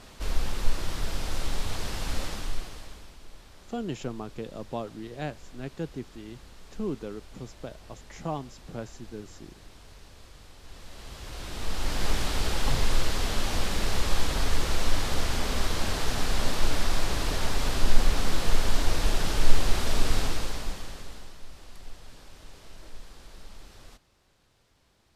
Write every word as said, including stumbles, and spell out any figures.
Furniture market about reacts negatively to the prospect of Trump's presidency.